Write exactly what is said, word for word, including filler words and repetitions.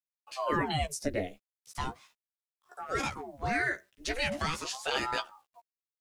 our needs today. So, where, do you have any advice for society?